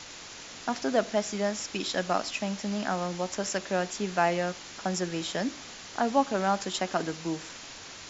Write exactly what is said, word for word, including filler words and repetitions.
After the President's speech about strengthening our water security via conservation, I walked around to check out the booth